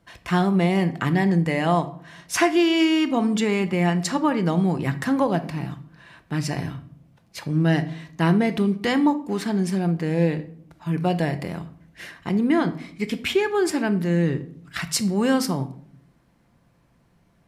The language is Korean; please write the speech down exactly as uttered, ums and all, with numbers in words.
다음엔 안 하는데요. 사기 범죄에 대한 처벌이 너무 약한 것 같아요. 맞아요. 정말 남의 돈 떼먹고 사는 사람들 벌 받아야 돼요. 아니면 이렇게 피해본 사람들 같이 모여서